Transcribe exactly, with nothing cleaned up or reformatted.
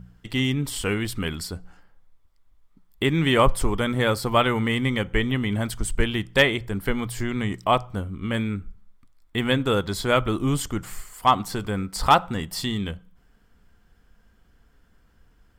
Igen servicemeldelse. Inden vi optog den her, så var det jo meningen, at Benjamin han skulle spille i dag, den femogtyvende ottende Men eventet er desværre blevet udskudt frem til den trettende i tiende